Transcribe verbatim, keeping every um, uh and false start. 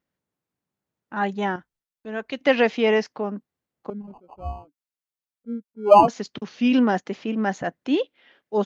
Ah, ya. ¿Pero a qué te refieres con, con eso? O sea, ¿tú, tú haces, tú filmas, te filmas a ti o